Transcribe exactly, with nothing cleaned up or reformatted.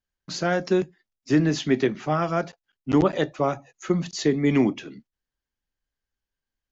Seite sind es mit dem Fahrrad nur etwa fünfzehn Minuten.